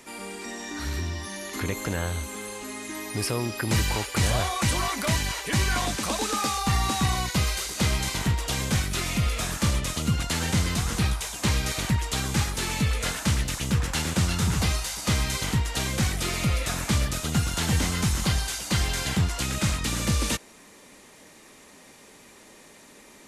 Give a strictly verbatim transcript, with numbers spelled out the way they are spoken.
그랬구나. 무서운 그물이 꿨구나.